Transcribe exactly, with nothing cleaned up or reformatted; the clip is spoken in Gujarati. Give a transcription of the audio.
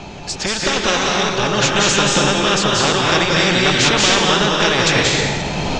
સ્થિરતા ધનુષના સંતુલનમાં સુધારો કરીને લક્ષ્યમાં મદદ કરે છે.